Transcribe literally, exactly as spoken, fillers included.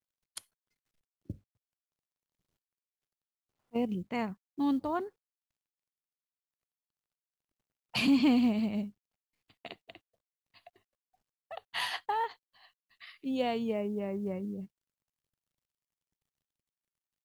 Fairy Tail. Nonton? Iya, iya, iya, iya, iya.